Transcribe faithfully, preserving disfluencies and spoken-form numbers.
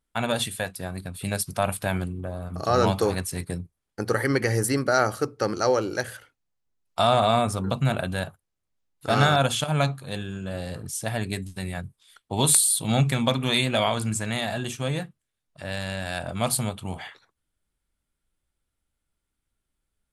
انا بقى شيفات، يعني كان في ناس بتعرف تعمل آه، اه ده مكرونات انتوا وحاجات زي كده. انتوا رايحين مجهزين بقى خطة من الاول للاخر. اه اه، ظبطنا الاداء. فانا اه ارشح لك ال- الساحل جدا يعني. وبص، وممكن برضو ايه لو عاوز ميزانية اقل شوية، آه مرسى مطروح.